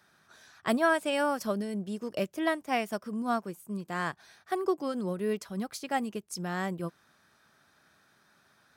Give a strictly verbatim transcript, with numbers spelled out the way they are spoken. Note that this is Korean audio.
안녕하세요. 저는 미국 애틀랜타에서 근무하고 있습니다. 한국은 월요일 저녁 시간이겠지만 여...